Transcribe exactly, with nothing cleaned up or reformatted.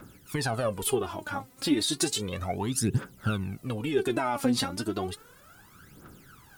非常非常不错的好康。这也是这几年我一直很努力的跟大家分享这个东西。